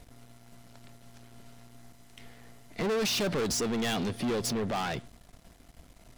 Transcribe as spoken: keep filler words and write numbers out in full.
And there were shepherds living out in the fields nearby,